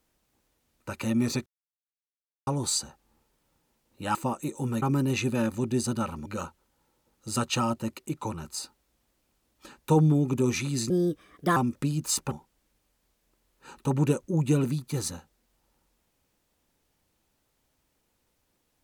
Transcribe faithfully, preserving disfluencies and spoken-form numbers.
Také mi řekl, stalo se. Jáfa i omega, pramene živé vody zadarmo. Začátek i konec. Tomu, kdo žízní, dám pít spno. To bude úděl vítěze.